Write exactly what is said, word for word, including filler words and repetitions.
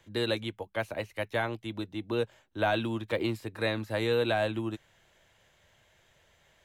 ada lagi podcast Ais Kacang, tiba-tiba lalu dekat Instagram saya, lalu